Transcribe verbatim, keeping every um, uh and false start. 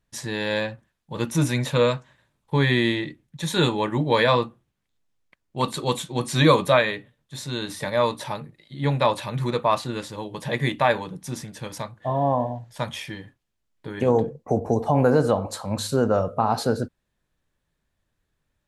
些我的自行车会，就是我如果要，我只我只我只有在就是想要长用到长途的巴士的时候，我才可以带我的自行车上哦，上去。对对就对。普普通的这种城市的巴士是